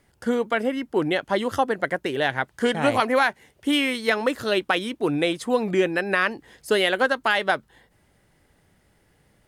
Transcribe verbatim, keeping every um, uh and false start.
คือประเทศญี่ปุ่นเนี่ยพายุเข้าเป็นปกติเลยครับคือด้วยความที่ว่าพี่ยังไม่เคยไปญี่ปุ่นในช่วงเดือนนั้นๆส่วนใหญ่เราก็จะไปแบบ